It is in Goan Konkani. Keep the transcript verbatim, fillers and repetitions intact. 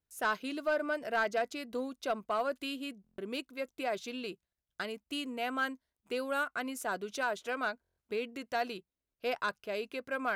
साहिलवर्मन राजाची धूव चंपावती ही धर्मीक व्यक्ती आशिल्ली आनी ती नेमान देवळां आनी साधूच्या आश्रमांक भेट दिताली हे आख्यायिके प्रमाण.